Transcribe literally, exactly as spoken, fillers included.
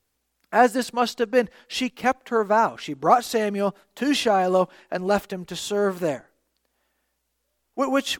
As this must have been, she kept her vow. She brought Samuel to Shiloh and left him to serve there. Which